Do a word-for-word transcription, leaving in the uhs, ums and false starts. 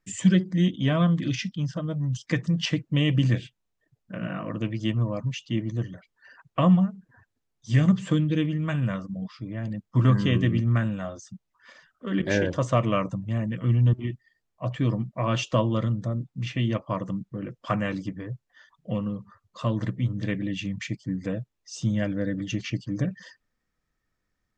Sürekli yanan bir ışık insanların dikkatini çekmeyebilir. "Ha, orada bir gemi varmış" diyebilirler. Ama yanıp söndürebilmen lazım o ışığı. Yani bloke Hmm, edebilmen lazım. Öyle bir şey evet. tasarlardım. Yani önüne bir, atıyorum, ağaç dallarından bir şey yapardım, böyle panel gibi. Onu kaldırıp indirebileceğim şekilde, sinyal verebilecek şekilde.